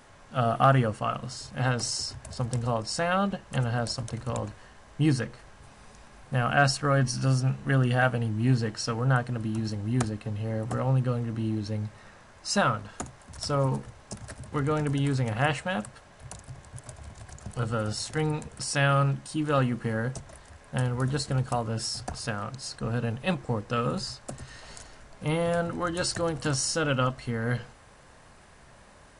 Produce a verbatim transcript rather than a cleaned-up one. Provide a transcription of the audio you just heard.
uh, audio files. It has something called sound, and it has something called music. Now, Asteroids doesn't really have any music, so we're not going to be using music in here. We're only going to be using sound. So we're going to be using a hash map with a string sound key value pair, and we're just going to call this sounds. Go ahead and import those, and we're just going to set it up here